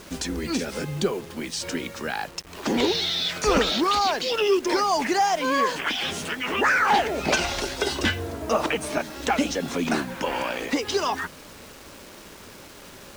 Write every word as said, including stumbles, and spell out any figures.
to each other, don't we, Street Rat? Run! What are you doing? Go, get out of here! Oh, it's the dungeon hey. for you, boy. Hey, get off!